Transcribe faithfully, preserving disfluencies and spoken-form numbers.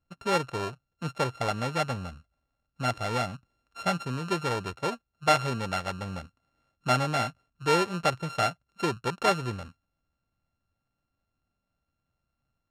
प्लेयारखौ install खालामनाय जादोंमोन, नाथाय आं सानसेनि गेजेराव बेखौ बाहायनो नागारदोंमोन मानोना बे इन्टारफेसआ जोबोद गाज्रिमोन।